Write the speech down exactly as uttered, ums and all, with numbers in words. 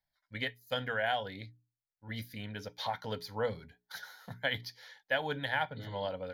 we get Thunder Alley rethemed as Apocalypse Road, right? That wouldn't happen mm. from a lot of other